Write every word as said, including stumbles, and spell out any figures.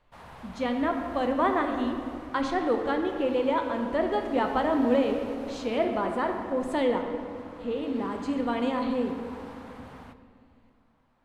ज्यांना पर्वा नाही अशा लोकांनी केलेल्या अंतर्गत व्यापारामुळे शेअर बाजार कोसळला. हे लाजिरवाणे आहे.